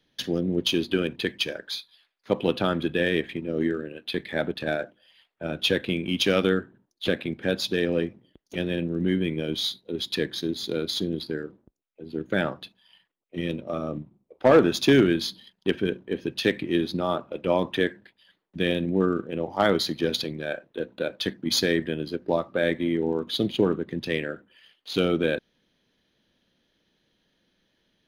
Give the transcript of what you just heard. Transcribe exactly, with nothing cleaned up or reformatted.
one, which is doing tick checks. A couple of times a day, if you know you're in a tick habitat, uh, checking each other, checking pets daily, and then removing those those ticks as, uh, as soon as they're as they're found. And um, part of this too is if it, if the tick is not a dog tick, then we're in Ohio suggesting that that, that tick be saved in a Ziploc baggie or some sort of a container so that